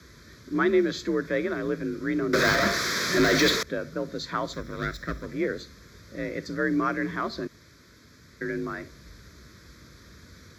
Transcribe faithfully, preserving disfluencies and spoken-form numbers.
My name is Stuart Fagan. I live in Reno, Nevada, and I just uh, built this house over the last couple of years. Uh, it's a very modern house, and in my